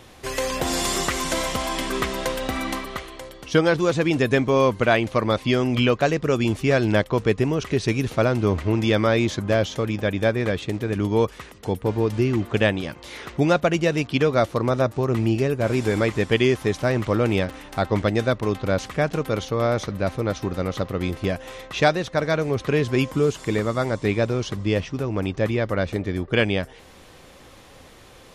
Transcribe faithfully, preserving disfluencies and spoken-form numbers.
Son as dúas e vinte, tempo para a información local e provincial na COPE. Temos que seguir falando un día máis da solidaridade da xente de Lugo co pobo de Ucrania. Unha parella de Quiroga formada por Miguel Garrido e Maite Pérez está en Polonia, acompañada por outras catro persoas da zona sur da nosa provincia. Xa descargaron os tres vehículos que levaban ateigados de axuda humanitaria para a xente de Ucrania.